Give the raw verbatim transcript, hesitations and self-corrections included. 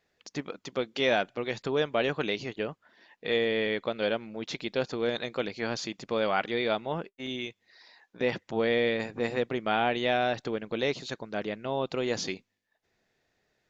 Tipo, tipo, ¿qué edad? Porque estuve en varios colegios yo. Eh, cuando era muy chiquito estuve en, en colegios así, tipo de barrio, digamos, y después, desde primaria, estuve en un colegio, secundaria en otro y así.